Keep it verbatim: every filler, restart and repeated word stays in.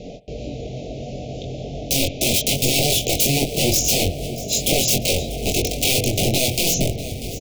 Ты что, понимаешь, почему прости? Что тебе? Это какая-то другая песня?